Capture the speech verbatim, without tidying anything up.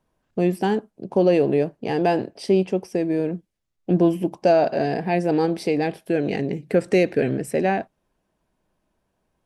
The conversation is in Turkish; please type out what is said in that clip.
O yüzden kolay oluyor. Yani ben şeyi çok seviyorum. Buzlukta e, her zaman bir şeyler tutuyorum yani. Köfte yapıyorum mesela.